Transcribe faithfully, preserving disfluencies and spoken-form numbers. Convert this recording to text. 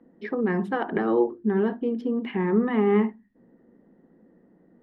Không đáng sợ đâu, nó là phim trinh thám mà.